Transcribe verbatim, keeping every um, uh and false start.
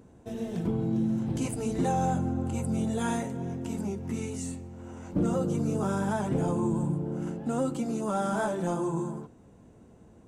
Give me love, give me light, give me peace. No, give me wahala, oh. No, give me wahala, oh.